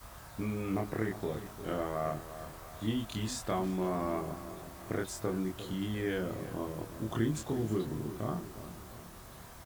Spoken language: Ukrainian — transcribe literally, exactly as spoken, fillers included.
Наприклад, є якісь там представники українського вибору, так?